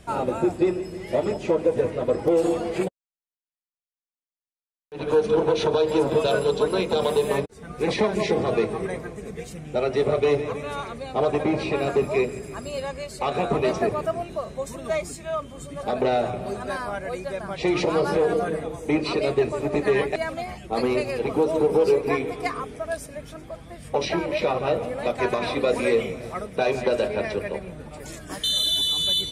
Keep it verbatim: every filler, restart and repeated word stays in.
Number fifteen, Amit Shorga, just number four. সবাইকে উঠে দাঁড়ানোর জন্য এটা আমাদের রেশাংশ হবে তারা যেভাবে আমাদের বীর সেনাদেরকে আঘাত এনেছে আমরা সেই সমস্ত বীর সেনাদের স্মৃতিতে আমি রিকোয়েস্ট করবো অসীম সাহা তাকে বাঁশি বাজিয়ে টাইমটা দেখার জন্য।